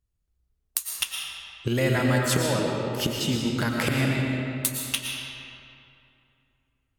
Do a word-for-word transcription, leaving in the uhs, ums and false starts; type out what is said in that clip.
Lela macol kicibo ka kene.